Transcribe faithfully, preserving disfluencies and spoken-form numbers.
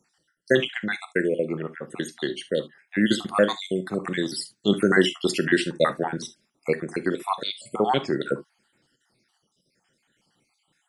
Then you can make a bigger argument on this page, but you're using privacy companies' information distribution platforms. They can take you to find if they want to.